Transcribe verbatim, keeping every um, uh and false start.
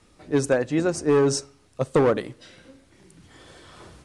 is that Jesus is authority.